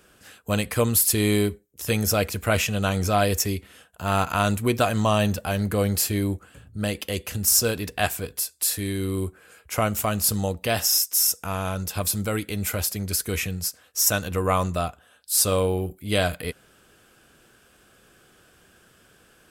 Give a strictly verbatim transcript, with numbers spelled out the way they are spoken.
when it comes to things like depression and anxiety. Uh, and with that in mind, I'm going to make a concerted effort to try and find some more guests and have some very interesting discussions centered around that. So, yeah, it